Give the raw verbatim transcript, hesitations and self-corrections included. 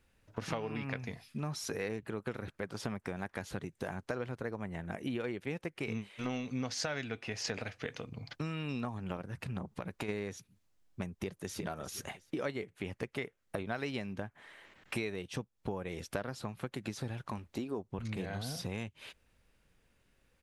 Por favor, Mm, ubícate. no sé, creo que el respeto se me quedó en la casa ahorita. Tal vez lo traigo mañana. Y oye, fíjate que No, no sabes lo que es el respeto, tú. mm, no, la verdad es que no. ¿Para qué es mentirte si no lo sé? Y oye, fíjate que hay una leyenda que de hecho por esta razón fue que quise hablar contigo, porque no Ya. sé.